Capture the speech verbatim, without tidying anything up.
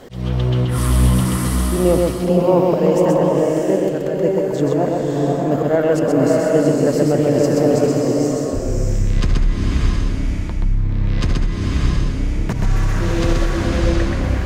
Mi objetivo para esta noche es tratar de ayudar a mejorar las condiciones de las organizaciones de este país.